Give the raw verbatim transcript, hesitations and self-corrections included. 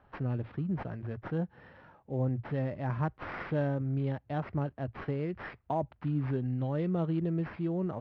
internationale Friedenseinsätze. Und äh, er hat äh, mir erstmal erzählt, ob diese neue Marinemission